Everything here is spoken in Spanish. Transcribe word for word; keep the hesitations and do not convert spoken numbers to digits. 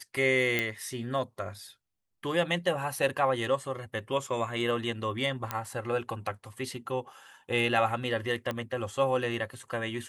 que si notas, tú obviamente vas a ser caballeroso, respetuoso, vas a ir oliendo bien, vas a hacerlo del contacto físico, eh, la vas a mirar directamente a los ojos, le dirás que su cabello y